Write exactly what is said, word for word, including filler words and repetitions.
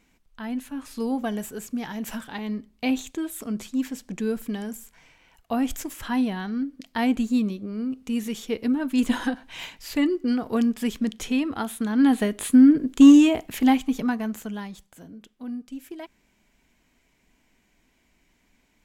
Einfach so, weil es ist mir einfach ein echtes und tiefes Bedürfnis, euch zu feiern, all diejenigen, die sich hier immer wieder finden und sich mit Themen auseinandersetzen, die vielleicht nicht immer ganz so leicht sind und die vielleicht